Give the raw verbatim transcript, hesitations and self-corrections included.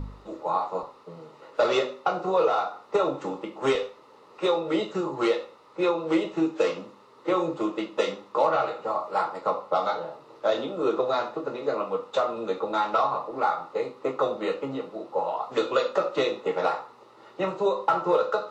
Vụ quá thôi. Ừ. Tại vì ăn thua là cái ông chủ tịch huyện, cái ông bí thư huyện, cái ông bí thư tỉnh, cái ông chủ tịch tỉnh có ra lệnh cho họ làm hay không, phải không ạ? À, những người công an, chúng ta nghĩ rằng là một trăm người công an đó họ cũng làm cái cái công việc, cái nhiệm vụ của họ được lệnh cấp trên thì phải làm. Nhưng thua ăn thua là cấp